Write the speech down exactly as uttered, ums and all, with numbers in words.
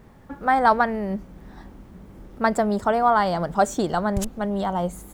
ไม่แล้วมันมันจะมีเขาเรียกว่าอะไรอ่ะเหมือนพอฉีดแล้วมันมันมีอะไร